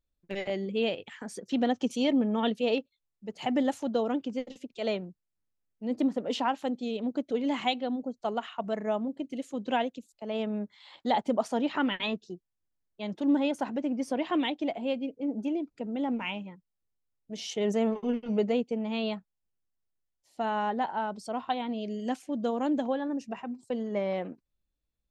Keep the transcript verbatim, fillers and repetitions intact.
اللي هي حس... في بنات كتير من النوع اللي فيها ايه، بتحب اللف والدوران كتير في الكلام، ان انت ما تبقيش عارفه انت ممكن تقولي لها حاجه ممكن تطلعها بره، ممكن تلف وتدور عليكي في كلام، لا تبقى صريحه معاكي. يعني طول ما هي صاحبتك دي صريحه معاكي، لا هي دي دي اللي مكمله معاها، مش زي ما بنقول بدايه النهايه. فلا بصراحه يعني اللف والدوران ده هو اللي انا مش بحبه في ال-